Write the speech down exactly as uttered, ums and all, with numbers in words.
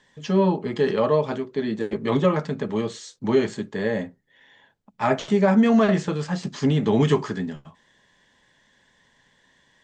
쭉 이렇게 여러 가족들이 이제 명절 같은 때 모였, 모여 있을 때 아기가 한 명만 있어도 사실 분위기 너무 좋거든요.